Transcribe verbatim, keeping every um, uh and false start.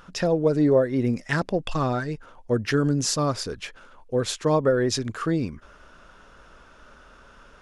Tell whether you are eating apple pie or German sausage or strawberries and cream.